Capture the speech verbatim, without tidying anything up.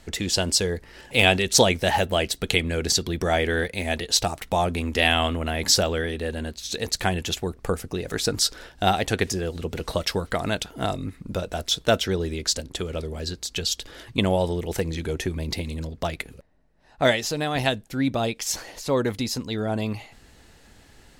two sensor, and it's like the headlights became noticeably brighter and it stopped bogging down when I accelerated, and it's it's kind of just worked perfectly ever since. Uh, I took it to do a little bit of clutch work on it, um, but that's that's really the extent to it. Otherwise, it's just, you know, all the little things you go to maintaining an old bike. All right, so now I had three bikes sort of decently running.